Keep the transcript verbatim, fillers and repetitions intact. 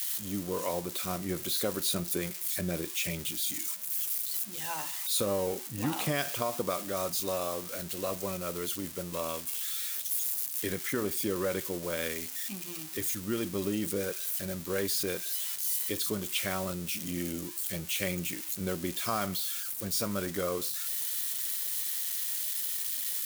you were all the time. You have discovered something and that it changes you. Yeah. So you wow. can't talk about God's love and to love one another as we've been loved in a purely theoretical way. Mm-hmm. If you really believe it and embrace it, it's going to challenge you and change you. And there'll be times when somebody goes,